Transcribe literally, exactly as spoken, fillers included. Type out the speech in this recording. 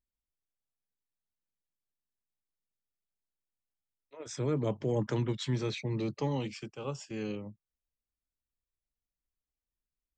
Ouais, c'est vrai, bah pour en termes d'optimisation de temps, et cetera, c'est euh,